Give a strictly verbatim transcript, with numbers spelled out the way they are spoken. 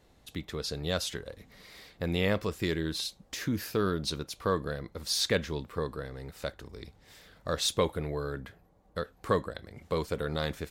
speak to us in yesterday. And the amphitheater's two-thirds of its program, of scheduled programming, effectively, are spoken word or programming, both at our nine